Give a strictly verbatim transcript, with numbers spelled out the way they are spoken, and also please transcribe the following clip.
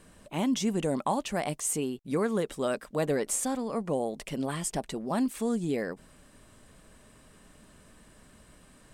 And Juvederm Ultra X C, your lip look, whether it's subtle or bold, can last up to one full year.